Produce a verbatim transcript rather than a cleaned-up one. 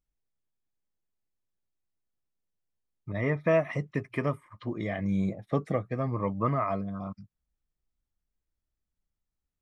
ما هي فيها حتة كده فطو- يعني فطرة كده من ربنا على.